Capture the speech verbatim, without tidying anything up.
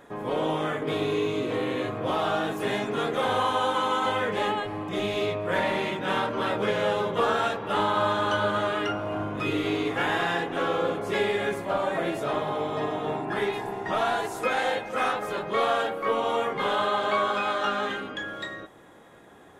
For me it was in the garden, he prayed not my will but thine. He had no tears for his own grief, but sweat drops of blood for mine.